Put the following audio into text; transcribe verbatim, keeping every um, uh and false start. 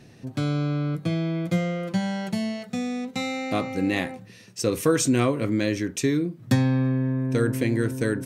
up the neck. So the first note of measure two, third finger, third